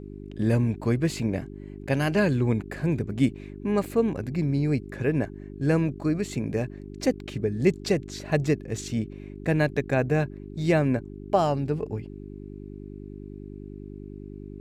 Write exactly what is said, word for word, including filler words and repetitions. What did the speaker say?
ꯂꯝ ꯀꯣꯏꯕꯁꯤꯡꯅ ꯀꯟꯅꯗꯥ ꯂꯣꯟ ꯈꯪꯗꯕꯒꯤ ꯃꯐꯝ ꯑꯗꯨꯒꯤ ꯃꯤꯑꯣꯏ ꯈꯔꯅ ꯂꯝ ꯀꯣꯏꯕꯁꯤꯡꯗ ꯆꯠꯈꯤꯕ ꯂꯤꯆꯠ-ꯁꯥꯖꯠ ꯑꯁꯤ ꯀꯔꯅꯥꯇꯀꯥꯗ ꯌꯥꯝꯅ ꯄꯥꯝꯗꯕ ꯑꯣꯏ꯫